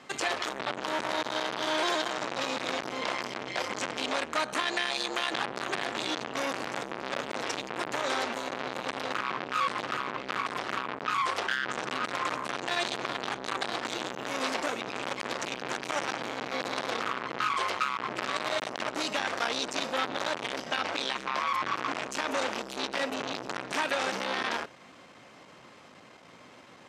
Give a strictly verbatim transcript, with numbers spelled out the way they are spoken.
কথা নাই মানা